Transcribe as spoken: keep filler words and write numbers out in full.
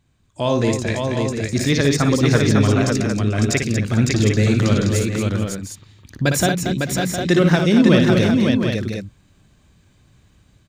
All these things, all these things. It's literally somebody having someone and taking advantage of their ignorance. But sadly, but sadly, they don't have anywhere to get.